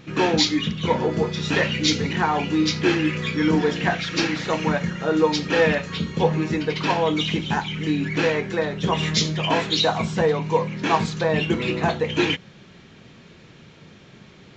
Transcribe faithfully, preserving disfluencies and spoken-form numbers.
Go, you gotta watch your steps, living how we do. You'll always catch me somewhere along there. Bottoms in the car looking at me, glare, glare. Trusting to ask me that I say I've got enough spare. Looking at the ink.